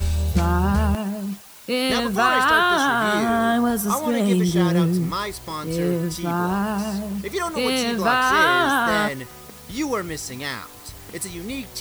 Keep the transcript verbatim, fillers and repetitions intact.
Now, before I start this review, I want to give a shout out to my sponsor, T-Blocks. If you don't know what T-Blocks is, then you are missing out. It's a unique